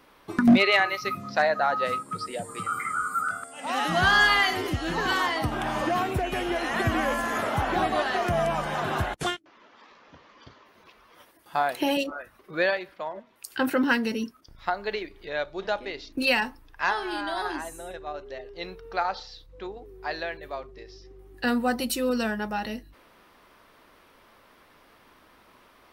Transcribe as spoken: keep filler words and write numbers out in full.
मेरे आने से शायद आ जाए खुशी आपके यहाँ। Hi. Hey. Where are you from? I'm from Hungary. Hungary, uh, Budapest. Yeah. Ah, oh, he knows. I know about that. In class two, I learned about this. And what did you learn about it?